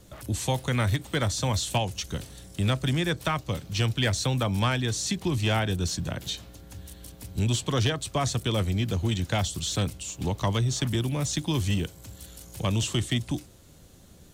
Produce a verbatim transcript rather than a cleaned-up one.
O foco é na recuperação asfáltica e na primeira etapa de ampliação da malha cicloviária da cidade. Um dos projetos passa pela Avenida Rui de Castro Santos. O local vai receber uma ciclovia. O anúncio foi feito